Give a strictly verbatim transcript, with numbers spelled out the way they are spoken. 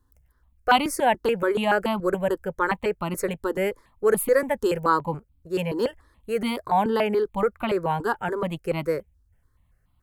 பரிசு அட்டை வழியாக ஒருவருக்கு பணத்தை பரிசளிப்பது ஒரு சிறந்த தேர்வாகும், ஏனெனில் இது ஆன்லைனில் பொருட்களை வாங்க அனுமதிக்கிறது.